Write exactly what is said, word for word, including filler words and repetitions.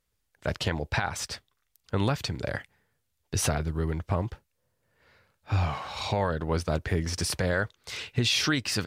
That camel passed and left him there, beside the ruined pump. Oh, horrid was that pig's despair. His shrieks of